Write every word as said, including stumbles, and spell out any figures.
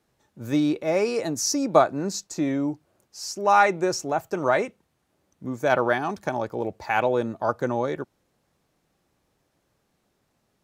the A and C buttons to slide this left and right. Move that around, kind of like a little paddle in Arkanoid.